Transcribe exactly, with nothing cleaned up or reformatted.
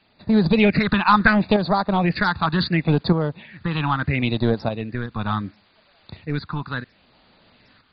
He was videotaping. I'm downstairs rocking all these tracks, auditioning for the tour. They didn't want to pay me to do it, so I didn't do it. But um, it was cool because I